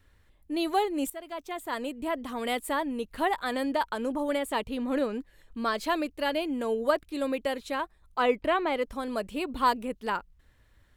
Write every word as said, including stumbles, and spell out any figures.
निव्वळ निसर्गाच्या सानिध्यात धावण्याचा निखळ आनंद अनुभवण्यासाठी म्हणून माझ्या मित्राने नव्वद किलोमीटरच्या अल्ट्रा मॅरेथॉनमध्ये भाग घेतला.